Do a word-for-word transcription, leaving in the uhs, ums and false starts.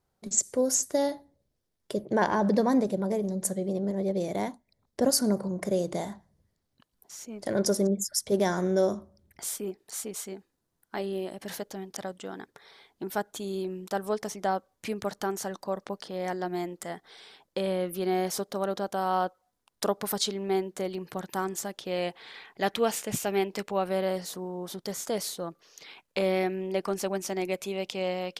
risposte che, ma a domande che magari non sapevi nemmeno di avere, però sono concrete. Sì, Cioè, non so se mi sto spiegando. sì, sì, sì, hai, hai perfettamente ragione. Infatti, mh, talvolta si dà più importanza al corpo che alla mente e viene sottovalutata troppo facilmente l'importanza che la tua stessa mente può avere su, su te stesso e mh, le conseguenze negative che,